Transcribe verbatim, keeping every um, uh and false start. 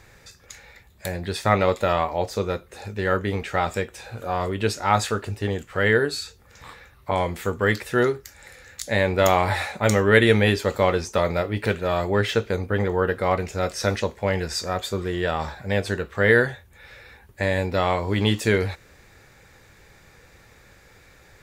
and just found out uh, also that they are being trafficked. Uh, we just ask for continued prayers um, for breakthrough. And uh, I'm already amazed what God has done, that we could uh, worship and bring the Word of God into that central point is absolutely uh, an answer to prayer. And uh, we need to